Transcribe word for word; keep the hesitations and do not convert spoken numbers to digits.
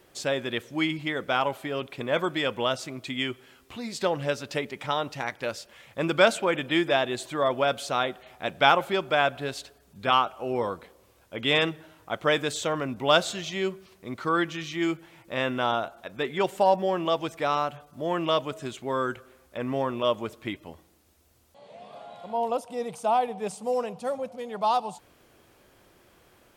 say that if we here at Battlefield can ever be a blessing to you, please don't hesitate to contact us. And the best way to do that is through our website at battlefield baptist dot org. Again, I pray this sermon blesses you, encourages you, and uh, that you'll fall more in love with God, more in love with His Word, and more in love with people. Come on, let's get excited this morning. Turn with me in your Bibles.